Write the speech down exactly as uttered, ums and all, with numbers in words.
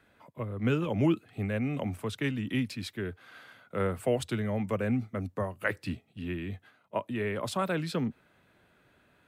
øh, med og mod hinanden om forskellige etiske øh, forestillinger om, hvordan man bør rigtig jage. Og, ja, og så er der ligesom